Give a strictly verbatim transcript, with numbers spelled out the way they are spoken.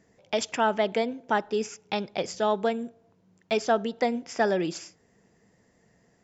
extravagant parties and exorbitant salaries